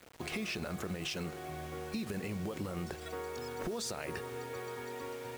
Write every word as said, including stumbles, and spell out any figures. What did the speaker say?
location information, even in woodland, poolside,